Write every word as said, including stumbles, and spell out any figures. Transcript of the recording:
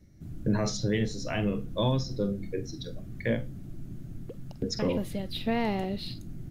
Dann hast du wenigstens eine raus und dann gewinnst du dir noch, okay? Let's go. Ey, das ist ja Trash.